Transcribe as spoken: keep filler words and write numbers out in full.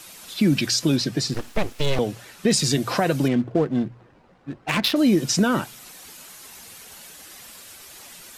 huge exclusive. This is a big deal. This is incredibly important. Actually, it's not.